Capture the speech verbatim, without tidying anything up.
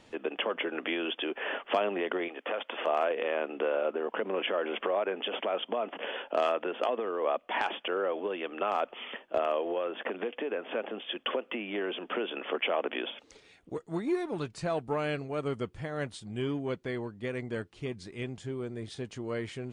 had been tortured and abused to finally agreeing to testify, and uh, there were criminal charges brought. And just last month, uh, this other uh, pastor, uh, William Knott, uh, was convicted and sentenced to twenty years in prison for child abuse. Were you able to tell, Brian, whether the parents knew what they were getting their kids into in these situations?